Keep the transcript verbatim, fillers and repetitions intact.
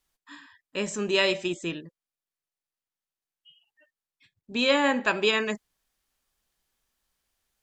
Es un día difícil. Bien, también